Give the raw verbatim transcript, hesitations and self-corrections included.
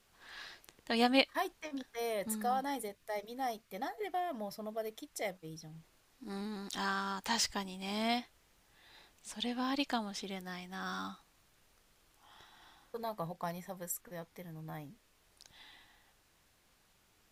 でもやめ、入ってみて使わうん、ない、絶対見ないってなればもうその場で切っちゃえばいいじゃん。うん、ああ、確かにね。それはありかもしれないな。となんか他にサブスクやってるのない？